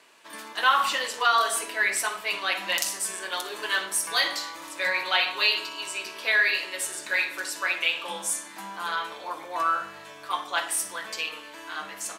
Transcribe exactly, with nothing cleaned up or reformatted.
An option as well is to carry something like this. This is an aluminum splint. It's very lightweight, easy to carry, and this is great for sprained ankles um, or more complex splinting um, if something